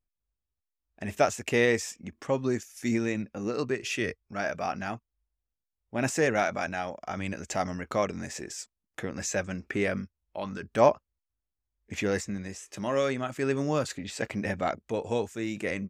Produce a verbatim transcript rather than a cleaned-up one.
And if that's the case, you're probably feeling a little bit shit right about now. When I say right about now, I mean at the time I'm recording this, it's currently seven p m on the dot. If you're listening to this tomorrow, you might feel even worse because your second day back, but hopefully you're getting